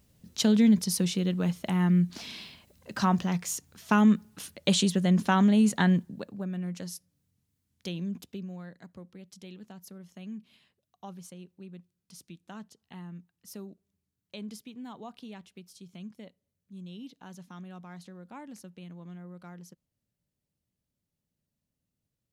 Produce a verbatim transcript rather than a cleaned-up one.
children. It's associated with um, complex fam- issues within families, and w- women are just deemed to be more appropriate to deal with that sort of thing. Obviously, we would dispute that. Um, so in disputing that, what key attributes do you think that you need as a family law barrister, regardless of being a woman or regardless of...